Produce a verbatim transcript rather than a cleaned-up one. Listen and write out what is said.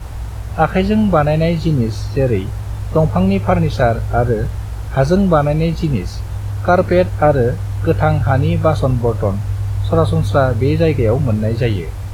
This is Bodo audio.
आखाइजों बानायनाय जिनिस जेरै दंफांनि फार्निचार आरो हाजों बानायनाय जिनिस, कारपेट आरो गोथां हानि बासन-बर्तन सरासनस्रा बे जायगायाव मोननाय जायो।